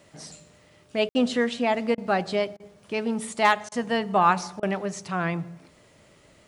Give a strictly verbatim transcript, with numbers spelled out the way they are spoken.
making sure she had a good budget, giving stats to the boss when it was time.